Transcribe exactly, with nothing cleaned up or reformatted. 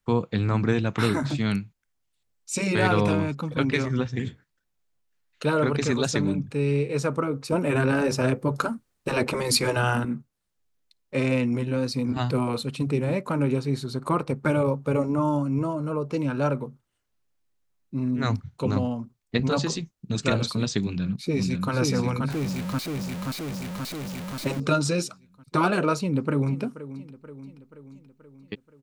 po- el nombre de la producción, Sí, no, a mí también pero me creo que sí es confundió. la segunda. Claro, Creo que porque sí es la segunda. justamente esa producción era la de esa época, de la que mencionan en Ajá. mil novecientos ochenta y nueve cuando ya se hizo ese corte, pero, pero no, no, no lo tenía largo. Mm, No, no. como, no, Entonces co- sí, nos claro, quedamos con la sí. segunda, ¿no? Sí, sí, Segunda con la sí, sí, con, segunda. sí, sí, con, sí, sí, con, sí, sí, con, sí, sí, con, sí, sí, con, sí, sí, con, sí, Entonces, sí, con, sí, te voy a sí, leer la con, sí, siguiente sí, pregunta.